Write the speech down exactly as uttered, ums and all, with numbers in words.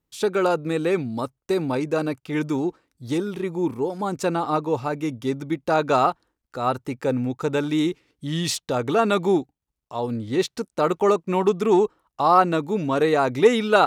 ವರ್ಷಗಳಾದ್ಮೇಲೆ ಮತ್ತೆ ಮೈದಾನಕ್ಕಿಳ್ದು ಎಲ್ರಿಗೂ ರೋಮಾಂಚನ ಆಗೋ ಹಾಗೆ ಗೆದ್ಬಿಟ್ಟಾಗ ಕಾರ್ತೀಕನ್ ಮುಖದಲ್ಲಿ ಈಷ್ಟಗಲ ನಗು, ಅವ್ನ್ ಎಷ್ಟ್ ತಡ್ಕೊಳಕ್ ನೋಡುದ್ರೂ ಆ ನಗು ಮರೆಯಾಗ್ಲೇ ಇಲ್ಲ.